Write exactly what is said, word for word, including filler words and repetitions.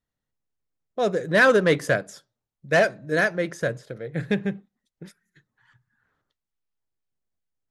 Well, th now that makes sense. That that makes sense to me.